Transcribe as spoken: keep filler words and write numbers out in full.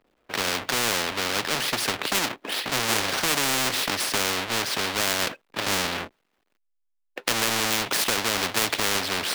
the girl. They're like, oh, she's so cute, she's so pretty, she's so this or that. Um, and then when you start going to daycares or